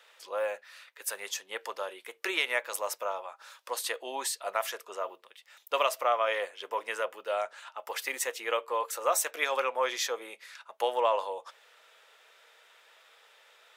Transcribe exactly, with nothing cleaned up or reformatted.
zlé, keď sa niečo nepodarí, keď príde nejaká zlá správa. Proste újsť a na všetko zabudnúť. Dobrá správa je, že Boh nezabudá a po štyridsiatich rokoch sa zase prihovoril Mojžišovi a povolal ho.